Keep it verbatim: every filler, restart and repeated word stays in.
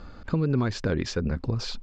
"Come into my study," said Nicholas.